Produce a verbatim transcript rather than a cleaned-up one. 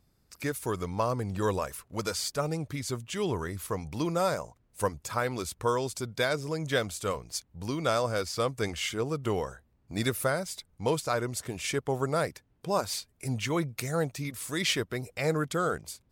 Gift for the mom in your life with a stunning piece of jewelry from Blue Nile. From timeless pearls to dazzling gemstones, Blue Nile has something she'll adore. Need it fast? Most items can ship overnight. Plus, enjoy guaranteed free shipping and returns.